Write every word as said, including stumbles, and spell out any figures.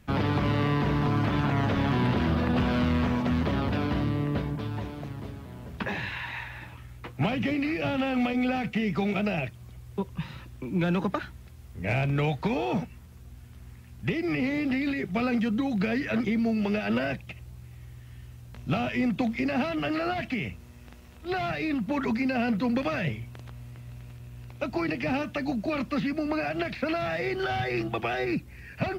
May kainian ang maing laki kong anak. Oh, ngano ka pa? Ngano ko? Dinhin dili palang judugay ang imong mga anak. Lain tog inahan ang lalaki. Lain po og inahan tong babae. Ako'y naghahatag og kwarta sa imong mga anak sa lain-laing babae. Ang